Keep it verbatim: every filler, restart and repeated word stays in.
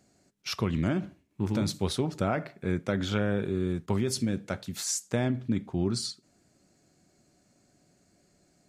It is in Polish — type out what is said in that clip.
szkolimy w mhm. ten sposób, tak? Także powiedzmy taki wstępny kurs